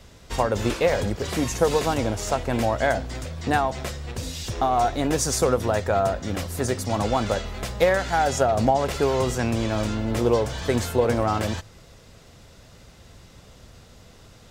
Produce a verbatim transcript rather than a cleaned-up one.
part of the air. You put huge turbos on, you're going to suck in more air. Now, uh, and this is sort of like uh, you know, physics one oh one, but air has uh, molecules and you know little things floating around, and